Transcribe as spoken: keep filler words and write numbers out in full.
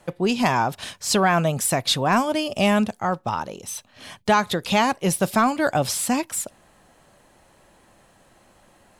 we have surrounding sexuality and our bodies. Doctor Kat is the founder of Sex